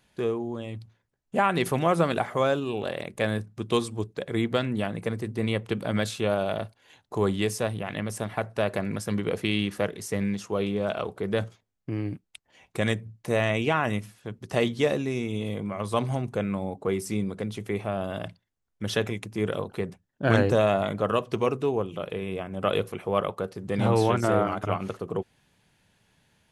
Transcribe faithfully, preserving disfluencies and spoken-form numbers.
و- يعني في معظم الأحوال كانت بتظبط تقريبا، يعني كانت الدنيا بتبقى ماشية كويسة. يعني مثلا حتى كان مثلا بيبقى فيه فرق سن شوية أو كده. امم. كانت آه، يعني ف- بتهيألي معظمهم كانوا كويسين، ما كانش فيها مشاكل كتير أو كده. وانت اي. جربت برضو ولا ايه؟ يعني رأيك في الحوار، أو كانت الدنيا هو ماشية ازاي انا معاك لو عندك تجربة؟